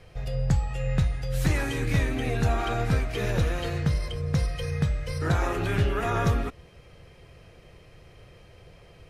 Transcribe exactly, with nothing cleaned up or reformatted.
Feel you give me love again, round and round.